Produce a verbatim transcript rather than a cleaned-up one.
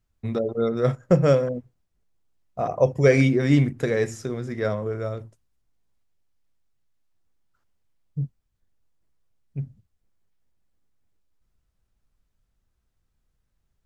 Andare proprio- Ah, oppure Ri- Limitless, come si chiama quell'altro?